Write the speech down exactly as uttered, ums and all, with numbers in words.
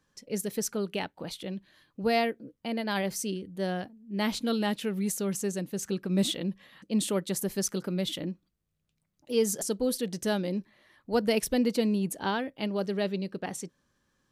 is the fiscal gap question, where N N R F C, the National Natural Resources and Fiscal Commission, in short, just the Fiscal Commission, is supposed to determine what the expenditure needs are and what the revenue capacity